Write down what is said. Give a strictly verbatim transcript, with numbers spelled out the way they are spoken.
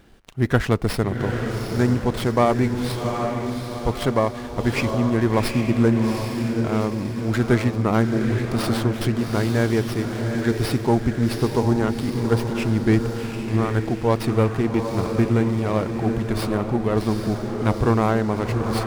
Vykašlete se na to. Není potřeba, aby, potřeba, aby všichni měli vlastní bydlení. Můžete žít v nájmu, můžete se soustředit na jiné věci, můžete si koupit místo toho nějaký investiční byt, a nekupovat si velký byt na bydlení, ale koupíte si nějakou garzonku na pronájem a začnete si